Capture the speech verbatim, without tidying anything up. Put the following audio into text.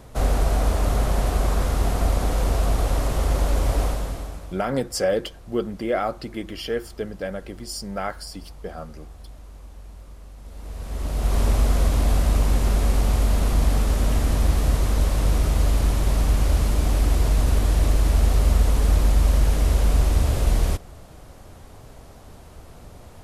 Lange Zeit wurden derartige Geschäfte mit einer gewissen Nachsicht behandelt.